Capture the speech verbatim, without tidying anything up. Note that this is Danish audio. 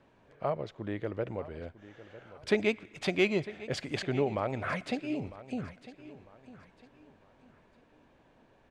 arbejdskollega, eller hvad det måtte være. Tænk ikke, tænk ikke jeg, skal, jeg skal nå mange. Nej, tænk én.